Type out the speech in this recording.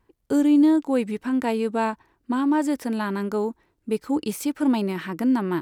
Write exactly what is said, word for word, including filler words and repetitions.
ओरैनो गय बिफां गायोबा मा मा जोथोन लानांगौ बेखौ एसे फोरमायनो हागोन नामा?